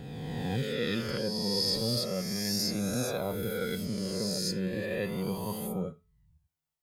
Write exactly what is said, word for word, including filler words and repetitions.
Die Revolutionsordnungen ziehen diese Art der Veröffentlichung als Möglichkeit jedoch auch vor.